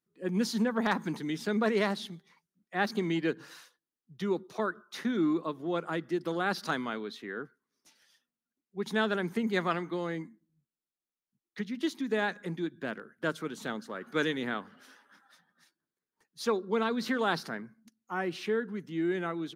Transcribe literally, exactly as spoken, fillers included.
and this has never happened to me, somebody asked, asking me to do a part two of what I did the last time I was here, which now that I'm thinking about it, I'm going, could you just do that and do it better? That's what it sounds like. But anyhow, so when I was here last time, I shared with you, and I was